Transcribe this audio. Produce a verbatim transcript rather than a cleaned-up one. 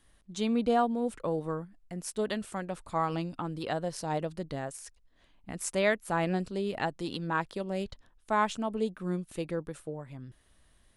Jimmie Dale moved over and stood in front of Carling on the other side of the desk and stared silently at the immaculate, fashionably groomed figure before him.